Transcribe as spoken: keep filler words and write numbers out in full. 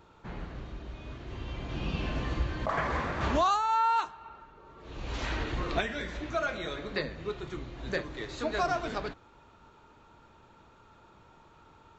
와! 아 이거 손가락이에요. 이거 네. 이것도 좀 네. 해볼게요. 손가락을 잡아.